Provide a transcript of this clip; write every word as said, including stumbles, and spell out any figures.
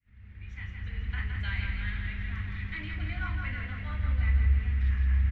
ดิฉันตื่นตันใจมากเลยค่ะอันนี้คุณได้ลองไปเดินรอบๆโรงแรมดูหรือยังคะ